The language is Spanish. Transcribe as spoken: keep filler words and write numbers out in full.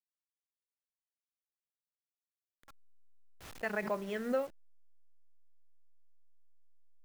Te recomiendo